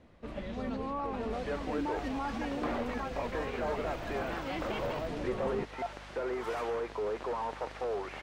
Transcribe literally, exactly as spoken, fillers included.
Ok, ciao, grazie. Italy, Italy, Bravo, Eco, Eco Alpha Force.